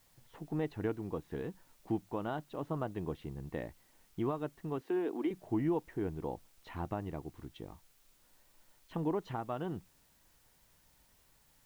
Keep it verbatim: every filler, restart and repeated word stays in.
소금에 절여둔 것을 굽거나 쪄서 만든 것이 있는데 이와 같은 것을 우리 고유어 표현으로 자반이라고 부르죠. 참고로 자반은